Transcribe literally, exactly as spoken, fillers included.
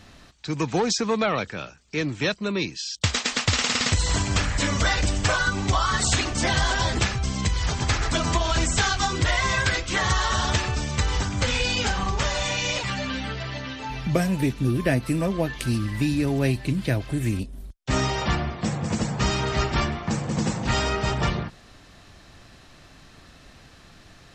To the Voice of America in Vietnamese. Direct from Washington, the Voice of America, vê o a. Ban Việt ngữ Đài Tiếng nói Hoa Kỳ vê o a kính chào quý vị.